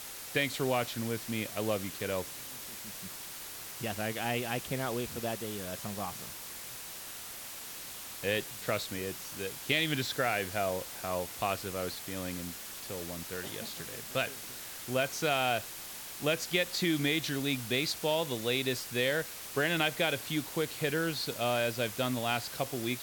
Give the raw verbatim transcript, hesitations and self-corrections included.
Thanks for watching with me. I love you, kiddo. Yes, I, I, I cannot wait for that day either. That sounds awesome. It, trust me, it's it can't even describe how, how positive I was feeling until one thirty yesterday. But let's uh, let's get to Major League Baseball, the latest there. Brandon, I've got a few quick hitters, uh, as I've done the last couple weeks